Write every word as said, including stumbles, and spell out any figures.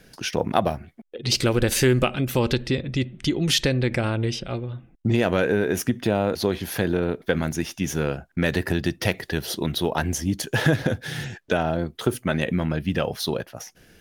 gestorben, aber... Ich glaube, der Film beantwortet die, die, die Umstände gar nicht, aber... Nee, aber äh, es gibt ja solche Fälle, wenn man sich diese Medical Detectives und so ansieht, da trifft man ja immer mal wieder auf so etwas.